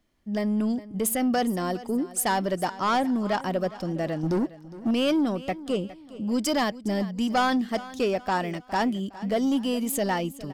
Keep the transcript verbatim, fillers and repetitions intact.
ನನ್ನು ಡಿಸೆಂಬರ್ ನಾಲ್ಕು ಸಾವಿರದ ಆರುನೂರ ಅರವತ್ತೊಂದರಂದು ಮೇಲ್ನೋಟಕ್ಕೆ ಗುಜರಾತ್ನ ದಿವಾನ್ ಹತ್ಯೆಯ ಕಾರಣಕ್ಕಾಗಿ ಗಲ್ಲಿಗೇರಿಸಲಾಯಿತು.